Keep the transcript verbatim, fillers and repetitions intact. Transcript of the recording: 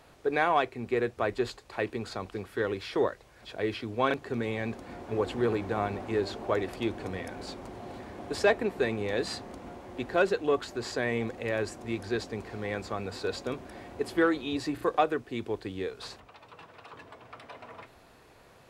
But now I can get it by just typing something fairly short. I issue one command, and what's really done is quite a few commands. The second thing is, because it looks the same as the existing commands on the system, it's very easy for other people to use.